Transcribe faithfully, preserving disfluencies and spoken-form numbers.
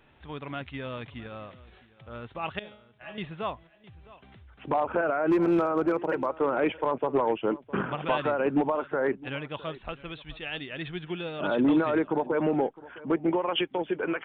تبغى يضرب معاك يا كي صباح الخير علي سزا. صباح الخير علي من مدينة رباط عايش فرنسا في لاغوشيل. صباح الخير عيد مبارك سعيد. انا عليك اخويا بصحة باش سميتي علي. علي شبغيت تقول رشيد؟ علينا عليكم اخويا مومو. بغيت نقول رشيد طونسي بانك